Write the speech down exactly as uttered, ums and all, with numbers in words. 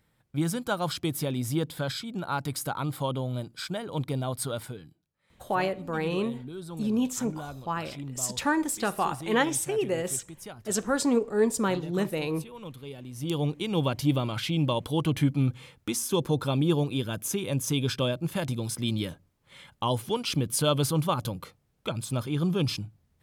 Wir sind darauf spezialisiert, verschiedenartigste Anforderungen schnell und genau zu erfüllen. Quiet brain, you need some quiet. So turn this stuff off. And I say this as a person who earns my living. Und Realisierung innovativer Maschinenbau-Prototypen bis zur Programmierung ihrer C N C-gesteuerten Fertigungslinie. Auf Wunsch mit Service und Wartung. Ganz nach Ihren Wünschen.